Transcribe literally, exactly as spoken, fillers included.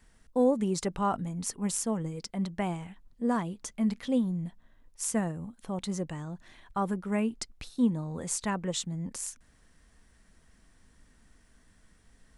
All these departments were solid and bare, light and clean. So, thought Isabel, are the great penal establishments.